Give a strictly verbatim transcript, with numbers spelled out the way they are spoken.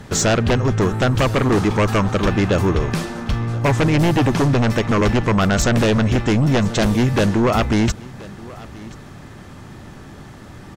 besar dan utuh tanpa perlu dipotong terlebih dahulu. Oven ini didukung dengan teknologi pemanasan diamond heating yang canggih dan dua api